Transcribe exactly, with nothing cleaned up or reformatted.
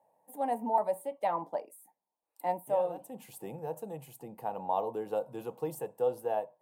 This one is more of a sit-down place. And so yeah, that's interesting. That's an interesting kind of model. There's a there's a place that does that